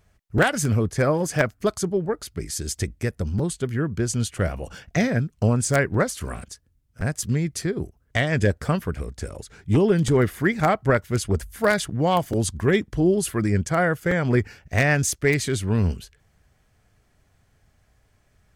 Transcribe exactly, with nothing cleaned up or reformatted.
Radisson Hotels have flexible workspaces to get the most of your business travel and on-site restaurants. That's me too. And at Comfort Hotels, you'll enjoy free hot breakfast with fresh waffles, great pools for the entire family, and spacious rooms.